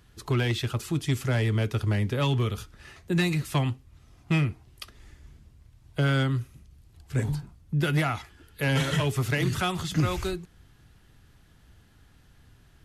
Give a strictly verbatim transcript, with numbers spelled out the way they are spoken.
Het college gaat foetsie-vrijen met de gemeente Elburg. Dan denk ik van... Hmm, uh, vreemd. D- ja, uh, over vreemd gaan gesproken...